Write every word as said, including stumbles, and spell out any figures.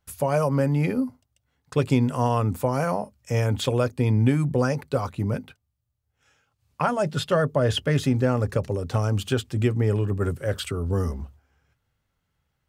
File menu, clicking on File and selecting New Blank Document. I like to start by spacing down a couple of times just to give me a little bit of extra room.